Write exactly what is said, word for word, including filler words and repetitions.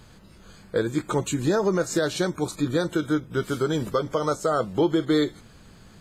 Elle dit, quand tu viens remercier Hachem pour ce qu'il vient de te, de te donner, une bonne parnassa, un beau bébé,